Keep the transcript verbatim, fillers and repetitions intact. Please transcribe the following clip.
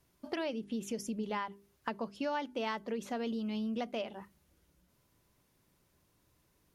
Otro edificio similar acogió al Teatro Isabelino en Inglaterra.